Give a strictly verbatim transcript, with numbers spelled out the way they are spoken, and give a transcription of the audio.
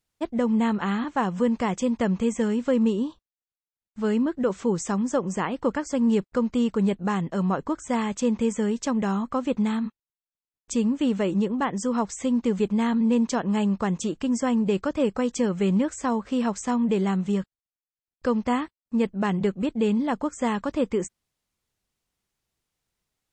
nhất Đông Nam Á và vươn cả trên tầm thế giới với Mỹ. Với mức độ phủ sóng rộng rãi của các doanh nghiệp, công ty của Nhật Bản ở mọi quốc gia trên thế giới trong đó có Việt Nam. Chính vì vậy những bạn du học sinh từ Việt Nam nên chọn ngành quản trị kinh doanh để có thể quay trở về nước sau khi học xong để làm việc. Công tác, Nhật Bản được biết đến là quốc gia có thể tự